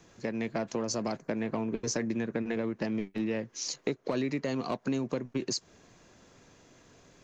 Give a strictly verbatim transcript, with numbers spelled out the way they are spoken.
करने का, थोड़ा सा बात करने का, उनके साथ डिनर करने का भी टाइम मिल जाए, एक क्वालिटी टाइम अपने ऊपर भी